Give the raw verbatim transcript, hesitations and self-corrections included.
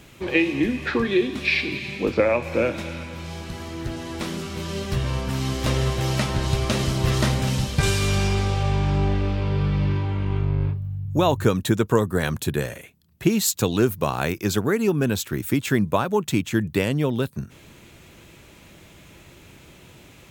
A new creation without that. Welcome to the program today. Peace to Live By is a radio ministry featuring Bible teacher Daniel Litton.